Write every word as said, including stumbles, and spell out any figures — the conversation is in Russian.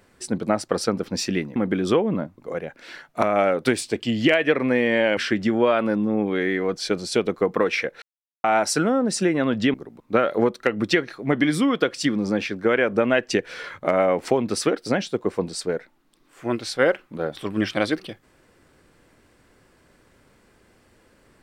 на пятнадцать процентов населения мобилизовано, говоря. А, то есть такие ядерные диваны, ну и вот все, все такое прочее. А остальное население, оно дем, грубо. Да? Вот как бы тех мобилизуют активно, значит, говорят, донатьте а, фонд СВР. Ты знаешь, что такое фонд СВР? Фонд СВР? Да. Служба внешней разведки?